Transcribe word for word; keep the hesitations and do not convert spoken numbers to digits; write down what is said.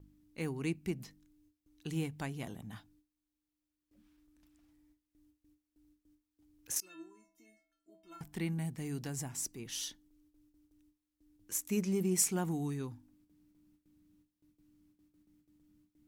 Euripid, Lijepa jelena. Slavujti u platri ne daju da zaspiš. Stidljivi slavuju.